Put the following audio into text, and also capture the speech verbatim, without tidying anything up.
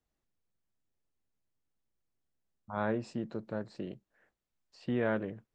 Ay, sí, total, sí. Sí, dale.